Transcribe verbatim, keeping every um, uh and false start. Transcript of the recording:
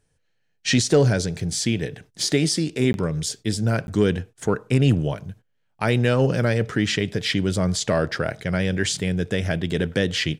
She still hasn't conceded. Stacey Abrams is not good for anyone. I know and I appreciate that she was on Star Trek, and I understand that they had to get a bedsheet